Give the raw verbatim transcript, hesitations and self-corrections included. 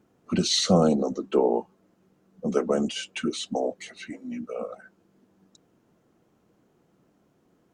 put a sign on the door, and they went to a small cafe nearby.